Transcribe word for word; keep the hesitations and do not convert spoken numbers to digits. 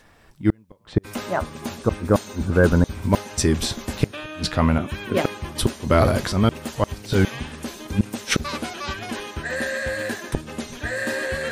You're in boxing. Yeah. Got the Gardens of Ebony, Mike Tibbs, King's coming up. We've yeah. got to talk about that because I know quite soon.